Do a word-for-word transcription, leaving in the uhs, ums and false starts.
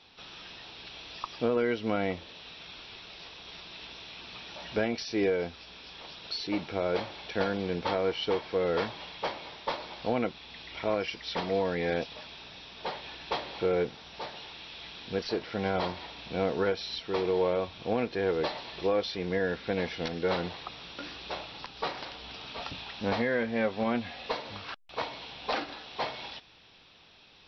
Well, there's my Banksia seed pod, turned and polished so far. I want to polish it some more yet, but that's it for now. Now it rests for a little while. I want it to have a glossy mirror finish when I'm done. Now here I have one.